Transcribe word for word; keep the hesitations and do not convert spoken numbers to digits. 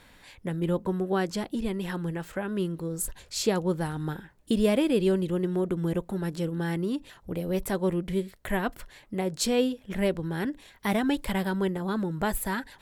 na mĩrongo mũgwanja iria nĩ hamwe na Flamingos cia gũthama. Iria rĩrĩ rĩonirwo nĩ mũndũ mwerũ kuma Jerumani ũrĩa wetagwo Ludwig Krapf na Jay Rebmann arĩa maikaraga mwena wa Mombasa